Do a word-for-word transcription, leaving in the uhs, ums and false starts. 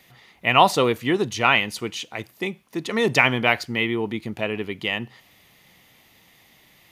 And also, if you're the Giants, which I think, the, I mean, the Diamondbacks maybe will be competitive again.